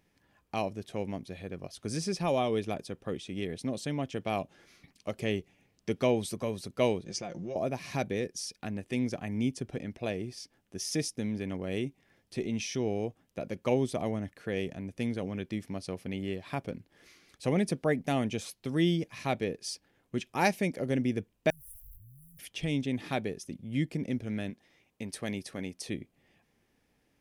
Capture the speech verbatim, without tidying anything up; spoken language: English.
out of the twelve months ahead of us. Because this is how I always like to approach the year. It's not so much about, okay, the goals, the goals, the goals. It's like, what are the habits and the things that I need to put in place, the systems in a way, to ensure that the goals that I want to create and the things I want to do for myself in a year happen. So I wanted to break down just three habits which I think are going to be the best changing habits that you can implement in twenty twenty-two.